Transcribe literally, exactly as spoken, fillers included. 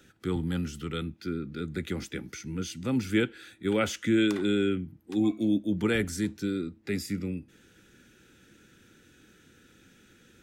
pelo menos durante, daqui a uns tempos. Mas vamos ver. Eu acho que uh, o, o, o Brexit tem sido um...